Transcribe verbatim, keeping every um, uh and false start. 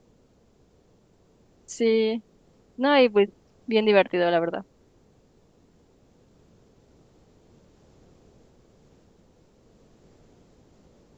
Sí, no, y pues bien divertido, la verdad.